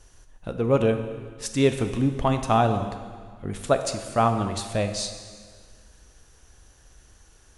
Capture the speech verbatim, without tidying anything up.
At the rudder, steered for Blue Point Island, a reflective frown on his face.